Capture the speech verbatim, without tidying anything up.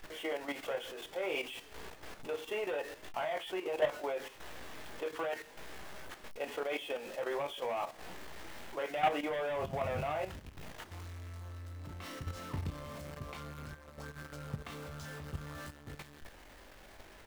here and refresh this page, you'll see that I actually end up with different information every once in a while. Right now the U R L is one oh nine.